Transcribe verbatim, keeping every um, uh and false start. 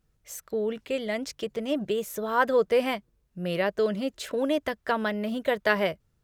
School के lunch कितने बेस्वाद होते हैं, मेरा तो उन्हें छूने तक का मन नहीं करता है।